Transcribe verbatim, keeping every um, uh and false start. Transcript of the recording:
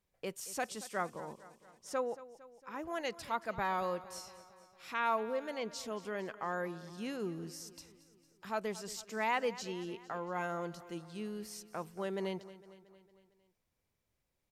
it's such a struggle. So I want to talk about how women and children are used, how there's a strategy around the use of women and